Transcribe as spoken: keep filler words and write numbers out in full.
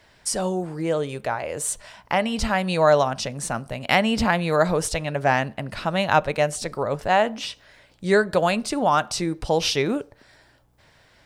So real, you guys. Anytime you are launching something, anytime you are hosting an event and coming up against a growth edge, you're going to want to pull shoot.